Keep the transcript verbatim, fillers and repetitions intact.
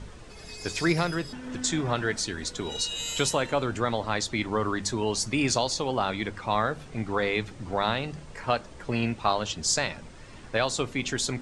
The three hundred, the two hundred series tools. Just like other Dremel high-speed rotary tools, these also allow you to carve, engrave, grind, cut, clean, polish, and sand. They also feature some